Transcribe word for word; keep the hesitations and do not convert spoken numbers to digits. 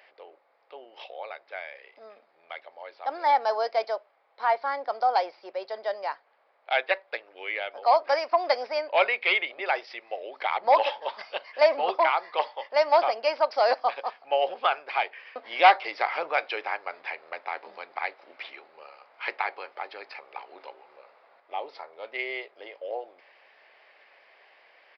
都都可能真係唔係咁開心。咁、嗯、你係咪會繼續派翻咁多利是俾津津㗎？誒、啊、一定會嘅，嗰啲封定先。我呢幾年啲利是冇減過，你冇減過，你唔好乘機縮水喎。冇問題，而家其實香港人最大問題唔係大部分人擺股票嘛，係大部分人擺咗喺層樓度啊嘛。樓層嗰啲你我。